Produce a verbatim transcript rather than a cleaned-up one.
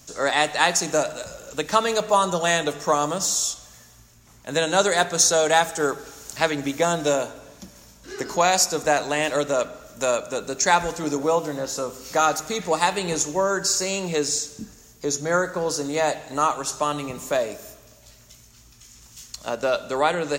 or at actually the, the coming upon the land of promise, and then another episode after having begun the the quest of that land, or the the, the, the travel through the wilderness of God's people, having His word, seeing His His miracles, and yet not responding in faith. Uh, the, the writer of the